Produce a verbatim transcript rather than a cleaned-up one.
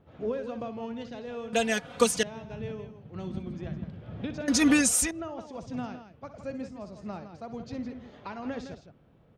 Uwezo ambao umeonyesha leo ndani ya kikosi cha Yanga leo unauzungumziaje? Nchimbi sina wasiwasi naye. Mpaka sasa hivi sina wasiwasi naye. Sababu Nchimbi anaonyesha